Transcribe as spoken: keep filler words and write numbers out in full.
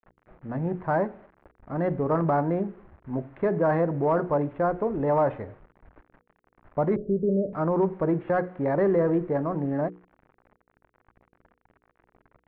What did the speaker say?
नहीं थाय अने धोरण बार नी मुख्य जाहेर बोर्ड परीक्षा तो लेवाशे। परिस्थितिने अनुरूप परीक्षा क्यारे लेवी तेनो निर्णय